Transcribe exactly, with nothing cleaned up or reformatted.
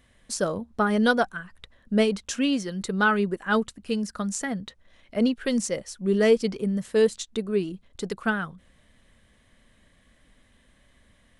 So, by another act, made treason to marry without the king's consent any princess related in the first degree to the crown.